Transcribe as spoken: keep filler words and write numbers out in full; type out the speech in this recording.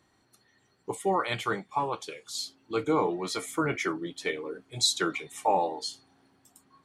Before entering politics, Legault was a furniture retailer in Sturgeon Falls.